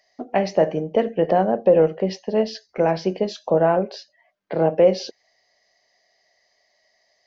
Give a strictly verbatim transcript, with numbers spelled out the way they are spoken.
Ha estat interpretada per orquestres clàssiques, corals, rapers.